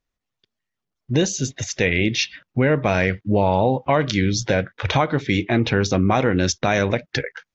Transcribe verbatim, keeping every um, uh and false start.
This is the stage whereby Wall argues that photography enters a modernist dialectic.